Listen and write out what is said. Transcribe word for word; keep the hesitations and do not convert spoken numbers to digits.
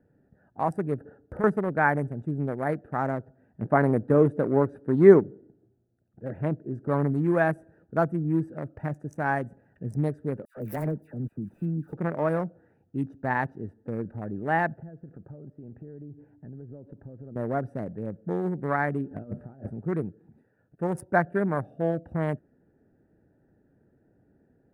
Also give personal guidance on choosing the right product and finding a dose that works for you. Their hemp is grown in the U S without the use of pesticides and is mixed with organic M C T coconut oil. Each batch is third-party lab tested for potency and purity, and the results are posted on their website. They have a full variety of products, including full spectrum or whole plant